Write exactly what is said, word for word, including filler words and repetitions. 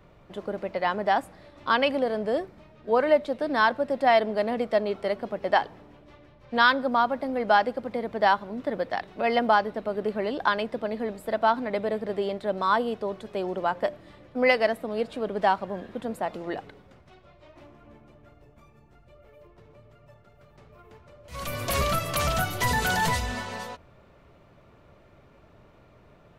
என்று குறிப்பிட்ட ராமதாஸ், அணையிலிருந்து ஒரு லட்சத்து நாற்பத்தி எட்டாயிரம் கன அடி தண்ணீர் திறக்கப்பட்டதால் நான்கு மாவட்டங்கள் பாதிக்கப்பட்டிருப்பதாகவும் தெரிவித்தார். வெள்ளம் பாதித்த பகுதிகளில் அனைத்து பணிகளும் சிறப்பாக நடைபெறுகிறது என்ற மாயை தோற்றத்தை உருவாக்க தமிழக அரசு முயற்சி வருவதாகவும் குற்றம் சாட்டியுள்ளார்.